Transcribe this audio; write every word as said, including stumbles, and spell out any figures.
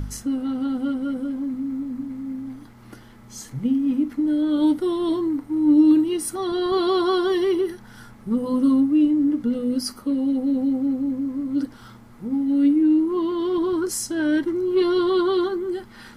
sun. Sleep now, the moon is high, though the wind blows cold. Oh, you all sad and young,